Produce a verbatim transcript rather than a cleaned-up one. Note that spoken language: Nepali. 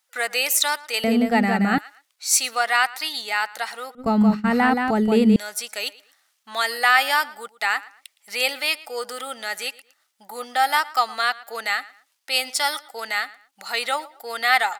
प्रदेश र तेलङ्गानामा शिवरात्रि यात्राहरू कम्भालापल्ले नजिकै मल्लाय गुट्टा, रेलवे कोदुरु नजिक गुण्डलकम्मा कोना, पेन्चल कोना, भैरव कोना र